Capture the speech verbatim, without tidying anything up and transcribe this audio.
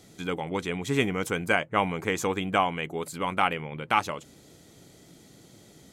的广播节目，谢谢你们的存在，让我们可以收听到美国职棒大联盟的大小